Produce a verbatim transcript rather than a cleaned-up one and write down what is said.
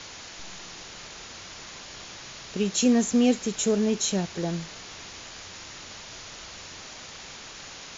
причина смерти черный чаплин